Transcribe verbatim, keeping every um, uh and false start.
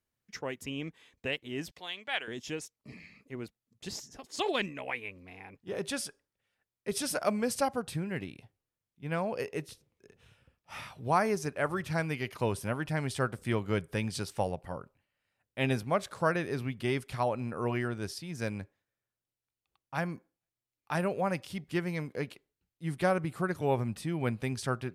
Detroit team that is playing better. It's just, it was just so, so annoying, man. Yeah, it just, it's just a missed opportunity. You know, it, it's, why is it every time they get close and every time we start to feel good, things just fall apart? And as much credit as we gave Colton earlier this season, I'm, I don't want to keep giving him, like, you've got to be critical of him too when things start to